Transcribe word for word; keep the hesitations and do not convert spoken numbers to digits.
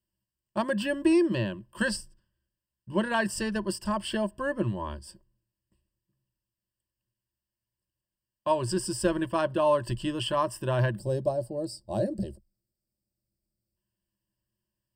I'm a Jim Beam man. Chris, what did I say that was top shelf bourbon-wise? Oh, is this the seventy-five dollar tequila shots that I had Clay buy for us? I am paid for.